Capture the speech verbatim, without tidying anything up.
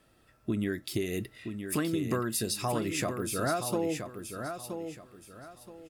when you're a kid. When you're Flaming a kid. Bird says holiday Flaming shoppers, are asshole. shoppers are asshole. Shoppers are asshole.